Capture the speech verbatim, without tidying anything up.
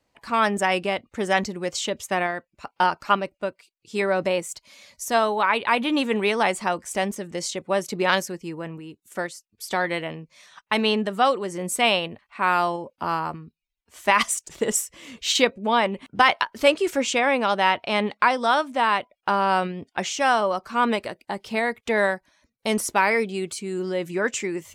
cons, I get presented with ships that are uh, comic book hero based. So I, I didn't even realize how extensive this ship was, to be honest with you, when we first started. And I mean, the vote was insane how um, fast this ship won. But thank you for sharing all that. And I love that um, a show, a comic, a, a character inspired you to live your truth